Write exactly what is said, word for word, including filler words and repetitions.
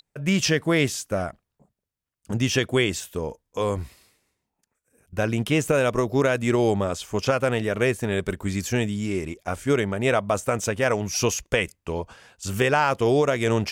Dice questa, dice questo, uh, dall'inchiesta della Procura di Roma, sfociata negli arresti e nelle perquisizioni di ieri, affiora in maniera abbastanza chiara un sospetto, svelato ora che non